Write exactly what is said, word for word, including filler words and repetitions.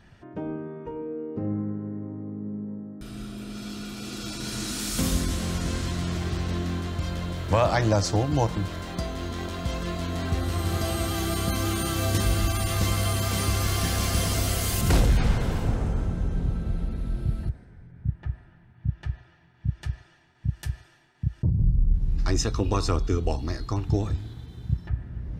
Vợ anh là số một. Anh sẽ không bao giờ từ bỏ mẹ con cô ấy.